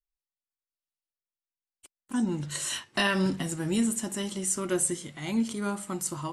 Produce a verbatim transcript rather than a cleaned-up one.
Spannend. Ähm, also bei mir ist es tatsächlich so, dass ich eigentlich lieber von zu Hause